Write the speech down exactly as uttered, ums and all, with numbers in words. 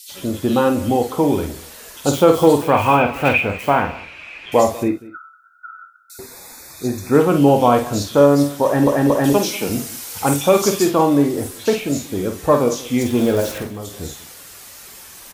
demand more cooling, and so calls for a higher pressure fan, whilst the is driven more by concerns for consumption and focuses on the efficiency of products using electric motors.